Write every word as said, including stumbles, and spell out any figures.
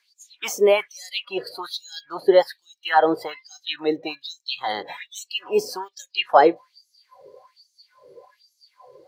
इस नए त्यारे की खुसूसियात दूसरे स्कूल त्यारों से काफी मिलती जुलती हैं, लेकिन इस सू थर्टी फाइव